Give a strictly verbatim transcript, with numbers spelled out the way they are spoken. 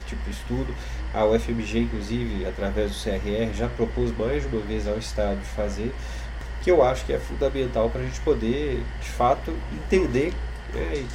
tipo de estudo. A U F M G, inclusive, através do C R R, já propôs mais de uma vez ao Estado de fazer, que eu acho que é fundamental para a gente poder, de fato, entender, né,